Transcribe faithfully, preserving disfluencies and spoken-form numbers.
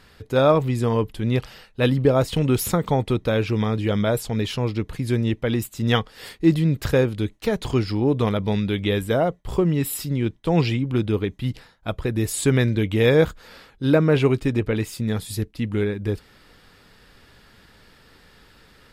visant à obtenir la libération de cinquante otages aux mains du Hamas en échange de prisonniers palestiniens et d'une trêve de quatre jours dans la bande de Gaza, premier signe tangible de répit après des semaines de guerre. La majorité des Palestiniens susceptibles d'être